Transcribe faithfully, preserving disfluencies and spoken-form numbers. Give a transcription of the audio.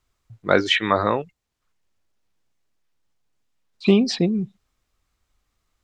Mais o chimarrão. Sim, sim.